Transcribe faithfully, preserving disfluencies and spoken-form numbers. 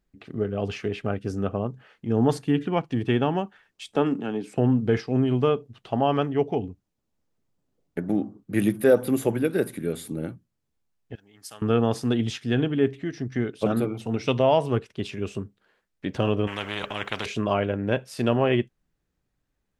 böyle alışveriş merkezinde falan. İnanılmaz keyifli bir aktiviteydi ama cidden yani son beş on yılda tamamen yok oldu. E bu birlikte yaptığımız hobileri de etkiliyor aslında ya. Yani insanların aslında ilişkilerini bile etkiliyor çünkü Tabii sen tabii. sonuçta daha az vakit geçiriyorsun. Bir tanıdığınla, bir arkadaşınla, ailenle. Sinemaya